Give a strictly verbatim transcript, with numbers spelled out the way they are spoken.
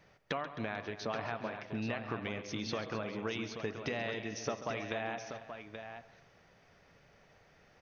dark magic, so I have like necromancy, so I can like raise the dead and stuff like that.